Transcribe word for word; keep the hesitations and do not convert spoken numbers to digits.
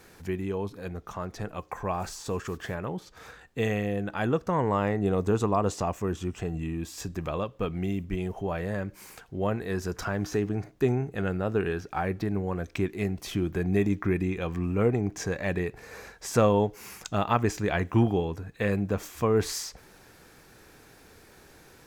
videos and the content across social channels. And I looked online, you know, there's a lot of softwares you can use to develop, but me being who I am, one is a time-saving thing, and another is I didn't want to get into the nitty-gritty of learning to edit. So uh, obviously I Googled, and the first